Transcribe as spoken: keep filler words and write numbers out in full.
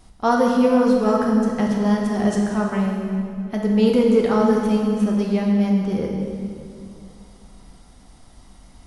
All the heroes welcomed Atalanta as a covering, and the maiden did all the things that the young men did.